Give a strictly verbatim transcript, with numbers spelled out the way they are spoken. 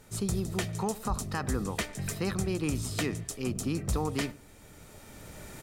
Asseyez-vous confortablement, fermez les yeux et détendez-vous.